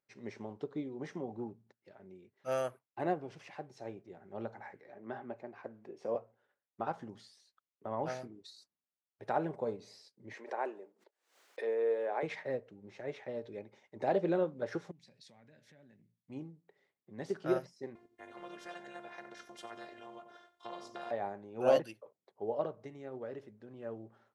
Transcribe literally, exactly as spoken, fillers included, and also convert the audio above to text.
مش منطقي ومش موجود، يعني آه. أنا ما باشوفش حد سعيد يعني أقول لك على حاجة، يعني مهما كان حد سواء معاه فلوس، ما معاهوش آه. فلوس، متعلّم كويس، مش متعلّم، آآ عايش حياته، مش عايش حياته، يعني أنت عارف اللي أنا باشوفهم س سعداء فعلًا مين؟ الناس الكبيرة في آه. السِن، يعني هم دول فعلًا اللي أنا ب حاجة باشوفهم سعداء، اللي هو خلاص بقى يعني هو عرف راضي. هو قرا الدنيا وعرف الدنيا و